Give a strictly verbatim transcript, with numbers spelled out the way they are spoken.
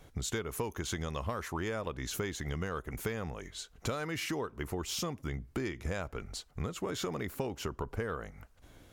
instead of focusing on the harsh realities facing American families. Time is short before something big happens, and that's why so many folks are preparing.